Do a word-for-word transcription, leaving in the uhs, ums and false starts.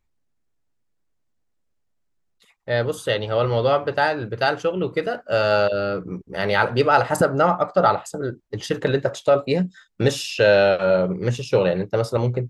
آه، بص يعني هو الموضوع بتاع ال- بتاع الشغل وكده، آه، يعني على- بيبقى على حسب نوع اكتر، على حسب ال- الشركه اللي انت هتشتغل فيها. مش آه، مش الشغل. يعني انت مثلا ممكن